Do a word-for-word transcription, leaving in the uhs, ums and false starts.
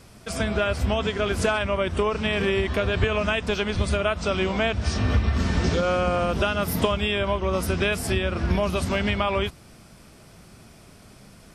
Mislim da smo odigrali sjajan ovaj turnir i kada je bilo najteže mi smo se vraćali u meč. Danas to nije moglo da se desi jer možda smo i mi malo